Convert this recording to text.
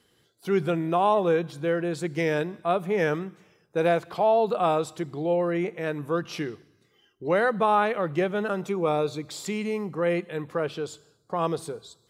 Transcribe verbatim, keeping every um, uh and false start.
through the knowledge, there it is again, of Him that hath called us to glory and virtue, whereby are given unto us exceeding great and precious promises.